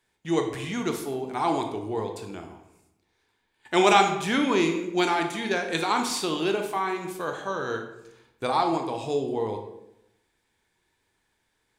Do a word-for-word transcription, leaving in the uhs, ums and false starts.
You are beautiful, and I want the world to know. And what I'm doing when I do that is I'm solidifying for her that I want the whole world